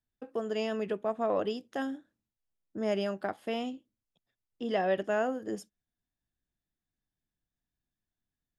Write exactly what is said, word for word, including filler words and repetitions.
Me pondría mi ropa favorita, me haría un café y la verdad, des